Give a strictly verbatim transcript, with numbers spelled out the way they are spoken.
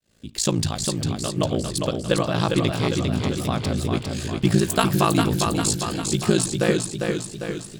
Sometimes, sometimes, not, not always, but there are, have been occasions five times a week, because it's that valuable, because there's, there's, there's,